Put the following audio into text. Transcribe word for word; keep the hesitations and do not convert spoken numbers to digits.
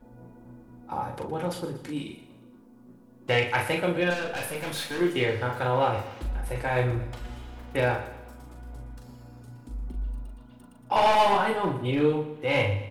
Uh, but what else would it be? Dang, I think I'm gonna. I think I'm screwed here. Not gonna lie. I think I'm. Yeah. Oh, I know Mew. Dang.